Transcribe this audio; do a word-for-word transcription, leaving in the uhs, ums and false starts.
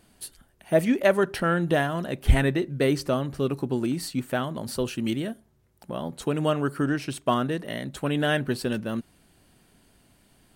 Have you ever turned down a candidate based on political beliefs you found on social media? Well, twenty-one recruiters responded, and twenty-nine percent of them